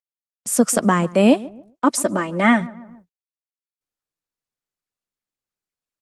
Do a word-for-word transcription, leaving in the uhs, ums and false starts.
สุขสบายเต้ออฟสบายหน้า